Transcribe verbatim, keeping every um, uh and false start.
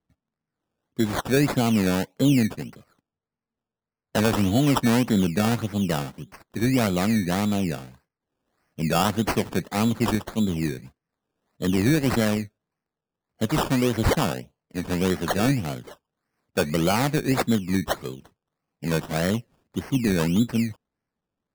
Dit is twee Samuel eenentwintig. Er was een hongersnood in de dagen van David, drie jaar lang, jaar na jaar. En David zocht het aangezicht van de Heer. En de Heer zei, het is vanwege Saul en vanwege zijn huis, dat beladen is met bloedschuld, en dat hij de Gibeonieten